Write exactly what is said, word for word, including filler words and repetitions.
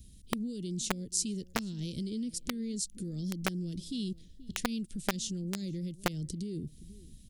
He would, in short, see that I, an inexperienced girl, had done what he, a trained professional writer, had failed to do.